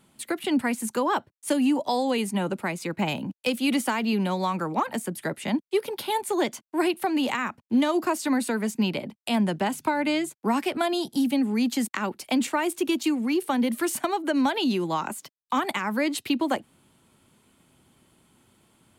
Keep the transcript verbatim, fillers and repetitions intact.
subscription prices go up, so you always know the price you're paying. If you decide you no longer want a subscription, you can cancel it right from the app. No customer service needed. And the best part is, Rocket Money even reaches out and tries to get you refunded for some of the money you lost. On average, people that